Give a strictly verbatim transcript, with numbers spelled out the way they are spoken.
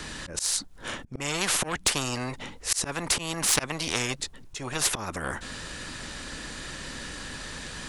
May fourteenth, seventeen seventy-eight, to his father.